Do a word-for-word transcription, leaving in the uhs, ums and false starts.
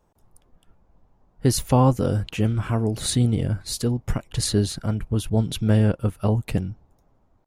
His father, Jim Harrell Senior still practices and was once mayor of Elkin.